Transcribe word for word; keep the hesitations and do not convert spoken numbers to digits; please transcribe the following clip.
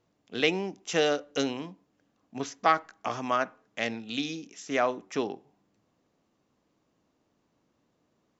Ling Cher Eng, Mustaq Ahmad, and Lee Siew Choh.